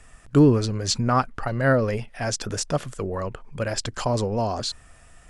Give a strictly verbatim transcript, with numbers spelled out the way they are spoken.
Dualism is not primarily as to the stuff of the world, but as to causal laws.